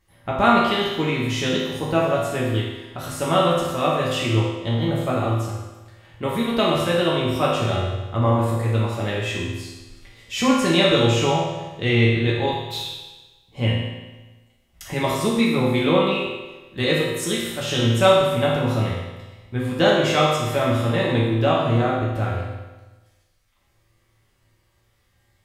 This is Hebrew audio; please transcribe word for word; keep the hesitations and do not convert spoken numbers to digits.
הפעם הכיר את קולי, ושארית כוחותיו רץ לעברי, אך הסמל רץ אחריו והכשילו, הנרי נפל ארצה. נוביל אותם לחדר המיוחד שלנו, אמר מפקד המחנה לשולץ. שולץ הניע בראשו אה, לאות הן. הם אחזו בי והובילוני לעבר צריף אשר נמצא בפינת המחנה. מבודד משאר צריפי המחנה ומגודר היה בטלי.